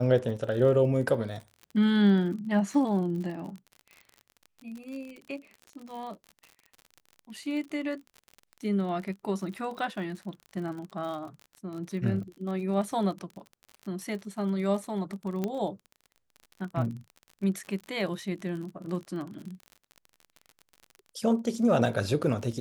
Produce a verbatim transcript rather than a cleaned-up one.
えてみたらいろいろ思い浮かぶね。うん。いや、そうなんだよ。えー、え、その、教えてるっていうのは結構その教科書に沿ってなのか、その自分うん。の弱そうなとこ、その生徒さんの弱そうなところを、なんうかん。見つけて教えてるのか、どっちなの？基本的にはなんか塾のテキ